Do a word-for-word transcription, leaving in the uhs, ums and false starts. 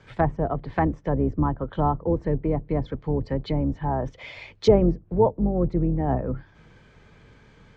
Professor of Defence Studies Michael Clarke, also B F B S reporter James Hurst. James, what more do we know?